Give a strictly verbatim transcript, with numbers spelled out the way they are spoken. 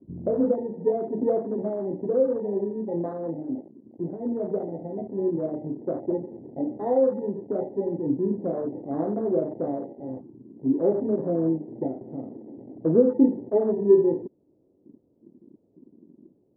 Everybody's there to the ultimate home, and today we're going to leave a Marlin hammock. Behind me I've got my hammock loom that I've constructed, and all of the instructions and details are on my website at the ultimate home dot com. A real quick overview of this